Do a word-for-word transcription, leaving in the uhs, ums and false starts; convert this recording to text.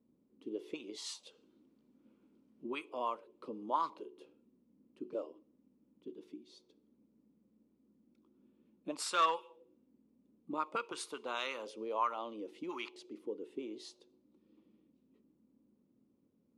to the feast, we are commanded to go to the feast. And so, my purpose today, as we are only a few weeks before the feast,